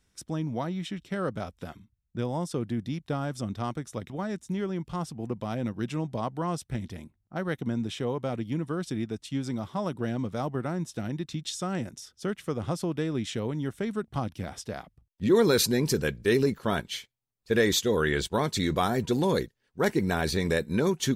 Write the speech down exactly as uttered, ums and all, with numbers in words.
explain why you should care about them. They'll also do deep dives on topics like why it's nearly impossible to buy an original Bob Ross painting. I recommend the show about a university that's using a hologram of Albert Einstein to teach science. Search for The Hustle Daily Show in your favorite podcast app. You're listening to The Daily Crunch. Today's story is brought to you by Deloitte, recognizing that no two